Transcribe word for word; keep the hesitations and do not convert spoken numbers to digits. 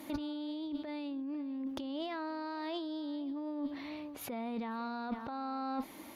बन के आई हूँ सरापा